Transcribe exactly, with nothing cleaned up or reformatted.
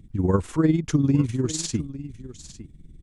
You are free to leave your seat.